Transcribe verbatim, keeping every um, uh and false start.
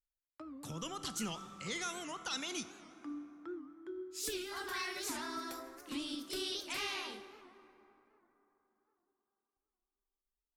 子供たちの笑顔のためにシオマルショー ピーティーエー